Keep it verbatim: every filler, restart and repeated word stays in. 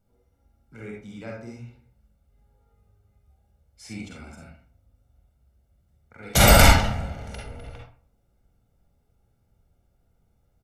Retírate. Sí, Jonathan. Retírate.